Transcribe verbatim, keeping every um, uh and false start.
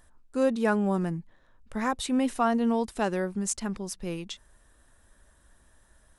Good young woman, perhaps you may find an old feather of Miss Temple's page.